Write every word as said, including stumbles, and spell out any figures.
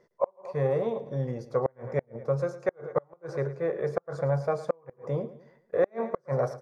Ok, listo, bueno, entiendo. Entonces, que podemos decir que esta persona está sobre ti, eh, pues en las